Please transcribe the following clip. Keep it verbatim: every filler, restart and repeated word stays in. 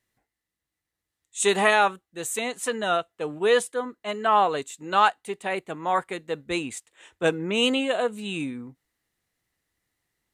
should have the sense enough, the wisdom and knowledge not to take the mark of the beast. But many of you